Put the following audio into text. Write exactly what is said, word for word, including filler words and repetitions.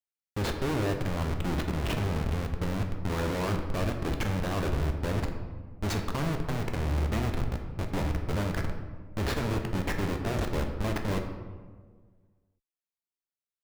Display that commodity to the machine where a large product is turned out of the place is a common functional advantage of large production, except it can be treated as much more